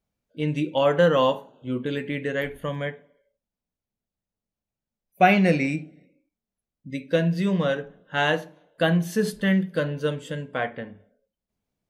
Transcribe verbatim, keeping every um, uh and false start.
in the order of utility derived from it. Finally, the consumer has consistent consumption pattern.